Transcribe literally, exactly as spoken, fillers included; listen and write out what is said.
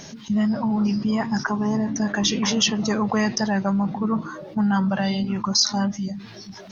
Ivan Uwibia akaba yaratakaje ijisho rye ubwo yataraga amakuru mu ntambara ya Yugoslavia